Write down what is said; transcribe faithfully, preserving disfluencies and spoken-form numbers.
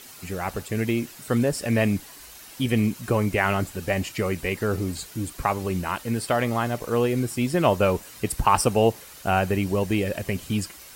is your opportunity from this. And then even going down onto the bench, Joey Baker, who's who's probably not in the starting lineup early in the season, although it's possible uh, that he will be. I think he's